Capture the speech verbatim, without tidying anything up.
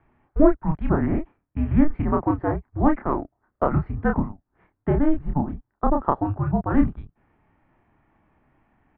মই প্ৰতিবাৰে এলিয়েন চিনেমাখন চাই ভয় খাওঁ আৰু চিন্তা কৰোঁ তেনে জীৱই আমাক শাসন কৰিব পাৰে নেকি?